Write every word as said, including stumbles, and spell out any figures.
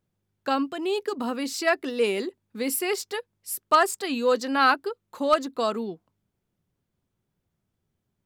कम्पनीक भविष्यक लेल विशिष्ट, स्पष्ट योजनाक खोज करू।